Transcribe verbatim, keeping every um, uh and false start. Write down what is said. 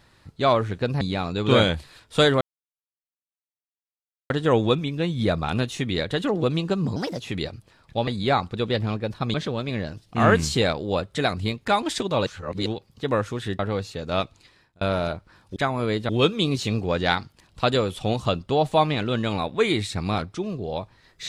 要是跟他一样，对不对？对。所以说，这就是文明跟野蛮的区别，这就是文明跟蒙昧的区别。我们一样，不就变成了跟他们是文明人？嗯、而且我这两天刚收到了一本书，这本书是教授写的，呃，张维为叫《文明型国家》，他就从很多方面论证了为什么中国